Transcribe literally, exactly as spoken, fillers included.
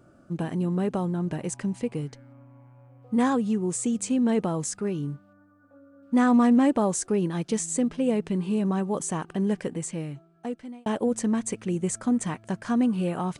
and your mobile number is configured. Now you will see two mobile screen. Now my mobile screen, I just simply open here my WhatsApp and look at this here. Open it. I automatically this contact are coming here after